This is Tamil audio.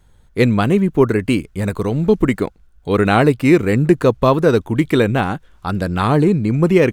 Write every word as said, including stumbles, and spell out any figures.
என் மனைவி போடுற டீ எனக்கு ரொம்ப பிடிக்கும். ஒரு நாளைக்கு ரெண்டு கப்பாவது அத குடிக்கலன்னா அந்த நாளே நிம்மதியா